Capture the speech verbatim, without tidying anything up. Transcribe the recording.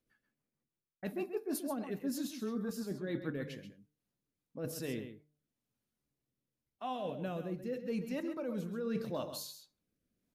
I think that this one, if this is true, this is a great prediction. Let's see. Oh, no, they did. They didn't, but it was really close.